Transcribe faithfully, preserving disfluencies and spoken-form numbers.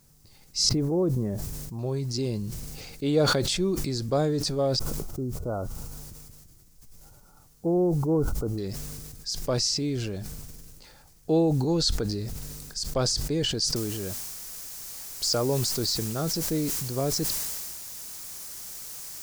Сегодня мой день, и я хочу избавить вас сейчас. О Господи, спаси же! О Господи, споспешествуй же! Псалом сто семнадцать, двадцать